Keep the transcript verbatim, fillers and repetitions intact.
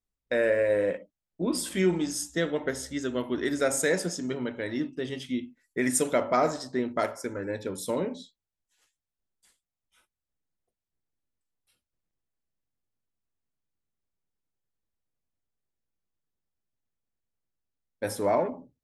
É, os filmes, tem alguma pesquisa, alguma coisa? Eles acessam esse mesmo mecanismo? Tem gente que eles são capazes de ter impacto semelhante aos sonhos? Pessoal?